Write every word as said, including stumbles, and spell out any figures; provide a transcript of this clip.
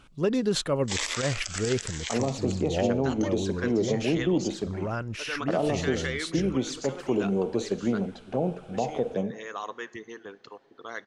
Liddy discovered the fresh break in the company's wall and ran shrieking. Be respectful in your disagreement. Don't mock at them.